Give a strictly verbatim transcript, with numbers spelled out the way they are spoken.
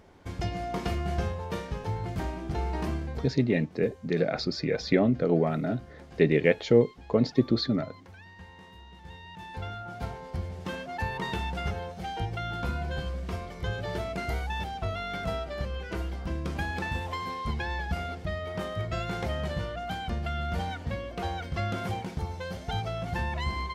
Presidente de la Asociación Peruana de Derecho Constitucional.